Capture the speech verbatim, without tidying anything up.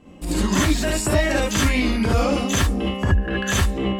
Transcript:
To reach that state I've dreamed of.